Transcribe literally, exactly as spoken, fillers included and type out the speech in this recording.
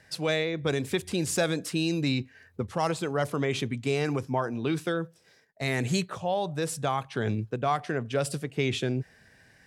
this way, but in fifteen seventeen, the, the Protestant Reformation began with Martin Luther, and he called this doctrine, the doctrine of justification,